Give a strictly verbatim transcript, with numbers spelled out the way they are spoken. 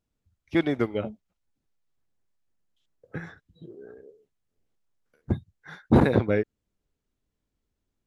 क्यों नहीं दूंगा? भाई